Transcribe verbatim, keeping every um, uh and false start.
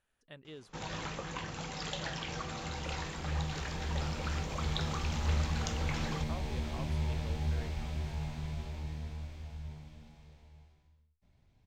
and is.